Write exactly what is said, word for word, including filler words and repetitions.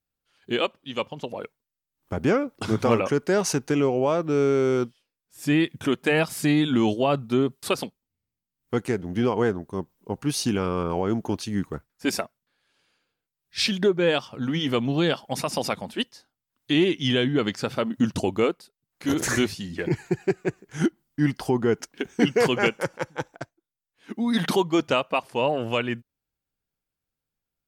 Et hop, il va prendre son royaume. Pas bien. Notamment voilà. Clotaire, c'était le roi de... C'est Clotaire, c'est le roi de Soissons. Ok, donc du nord, ouais, donc en, en plus, il a un royaume contigu, quoi. C'est ça. Childebert, lui, il va mourir en cinq cent cinquante-huit, et il a eu avec sa femme Ultrogoth que deux filles. Ultrogoth. Ultrogoth. Ou Ultrogotha, parfois, on va les...